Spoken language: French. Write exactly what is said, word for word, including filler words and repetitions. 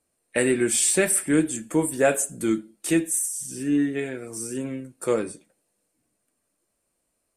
Elle est le chef-lieu du powiat de Kędzierzyn-Koźle.